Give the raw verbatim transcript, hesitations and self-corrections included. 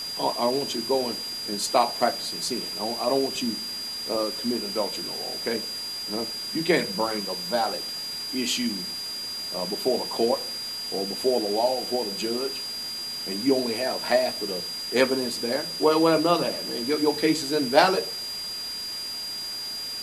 I want you to go and, and stop practicing sin. I don't, I don't want you uh, committing adultery no more, okay? Uh, you can't bring a valid issue uh, before the court or before the law, before the judge, and you only have half of the evidence there. Well, well, another half, man. Your, your case is invalid.